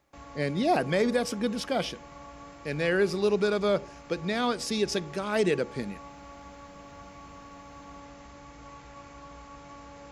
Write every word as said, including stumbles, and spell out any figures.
And yeah, maybe that's a good discussion. And there is a little bit of a, but now it's, see, it's a guided opinion.